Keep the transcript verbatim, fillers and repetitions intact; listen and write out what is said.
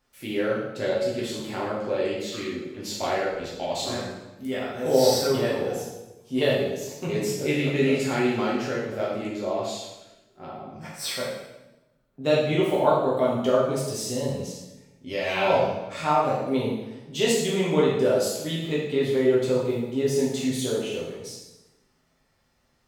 fear to, to give some counterplay to inspire is awesome. Yeah, that's oh, so yeah, cool. It is. Yeah, it is. It's itty bitty tiny mind trick without the exhaust. Um, that's right. That beautiful artwork on Darkness Descends. Yeah. How, how that, I mean, just doing what it does. Three pip gives Vader token, gives him two surge tokens.